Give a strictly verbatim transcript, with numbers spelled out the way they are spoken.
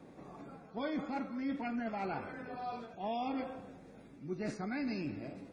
कोई फर्क नहीं पड़ने वाला, और मुझे समय नहीं है